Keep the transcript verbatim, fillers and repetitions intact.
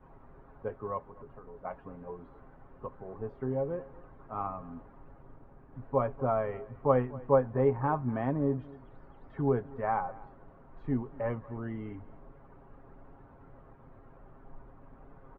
that grew up with the Turtles actually knows the full history of it. Um, but I, but but they have managed to adapt to every